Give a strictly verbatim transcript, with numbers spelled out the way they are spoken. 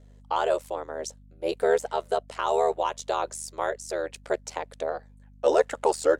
Autoformers, makers of the Power Watchdog Smart Surge Protector. Electrical surge